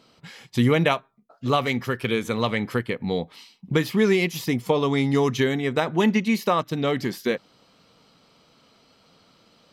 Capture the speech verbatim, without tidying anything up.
So you end up loving cricketers and loving cricket more. But it's really interesting following your journey of that. When did you start to notice that